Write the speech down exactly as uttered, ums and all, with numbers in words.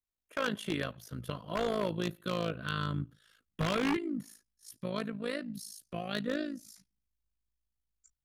Try and cheer up some time. Oh, we've got um, bones, spider webs, spiders.